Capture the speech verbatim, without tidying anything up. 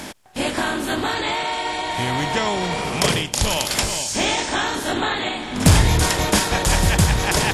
Here comes the money. Here we go. Money talk. Here comes the money.